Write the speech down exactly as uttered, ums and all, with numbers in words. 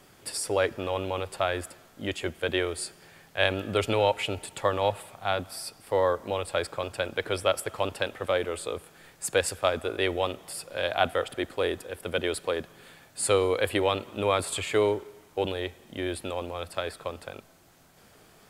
to select non-monetized YouTube videos. Um, there's no option to turn off ads for monetized content because that's the content providers have specified that they want uh, adverts to be played if the video is played. So if you want no ads to show, only use non-monetized content.